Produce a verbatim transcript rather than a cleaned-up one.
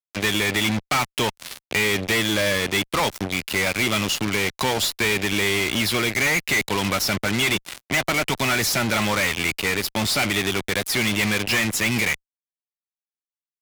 del, dell'impatto eh, del, dei profughi che arrivano sulle coste delle isole greche. Colomba San Palmieri ne ha parlato con Alessandra Morelli, che è responsabile delle operazioni di emergenza in Grecia.